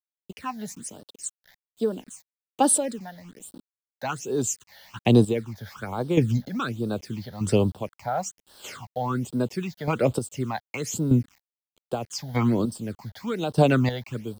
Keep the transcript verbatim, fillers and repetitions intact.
wissen solltest. Jonas, was sollte man denn wissen? Das ist eine sehr gute Frage, wie immer hier natürlich in unserem Podcast. Und natürlich gehört auch das Thema Essen dazu, wenn wir uns in der Kultur in Lateinamerika bewegen.